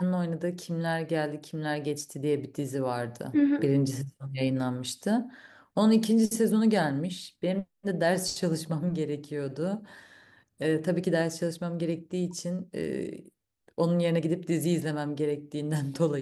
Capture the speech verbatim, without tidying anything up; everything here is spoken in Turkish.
oynadığı Kimler Geldi Kimler Geçti diye bir dizi vardı. Hı hı. Birinci sezon yayınlanmıştı. Onun ikinci sezonu gelmiş. Benim de ders çalışmam gerekiyordu. Ee, tabii ki ders çalışmam gerektiği için e, onun yerine gidip dizi izlemem gerektiğinden dolayı.